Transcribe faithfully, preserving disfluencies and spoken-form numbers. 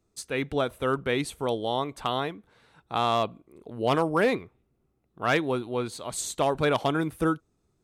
staple at third base for a long time, uh, won a ring, right? Was was a star, played one hundred thirteen